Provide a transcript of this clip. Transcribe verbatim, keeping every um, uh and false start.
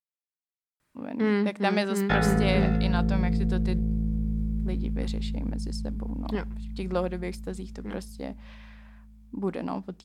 Mm, tak tam mm, je zase mm, prostě mm. i na tom, jak si to ty lidi vyřeší mezi sebou, no. Jo. V těch dlouhodobých vztazích to prostě bude, no, po té